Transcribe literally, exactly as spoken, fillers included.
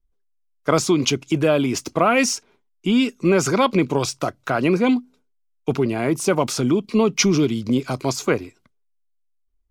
Красунчик-ідеаліст Прайс і незграбний простак Каннінгем опиняються в абсолютно чужорідній атмосфері.